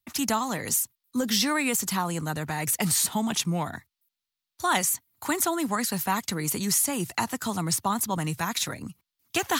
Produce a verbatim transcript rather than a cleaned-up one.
fifty dollars, luxurious Italian leather bags, and so much more. Plus, Quince only works with factories that use safe, ethical, and responsible manufacturing. Get the